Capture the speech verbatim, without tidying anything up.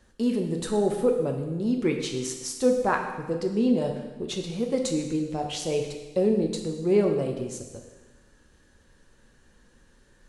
Even the tall footman in knee breeches stood back with a demeanour which had hitherto been vouchsafed only to the real ladies of the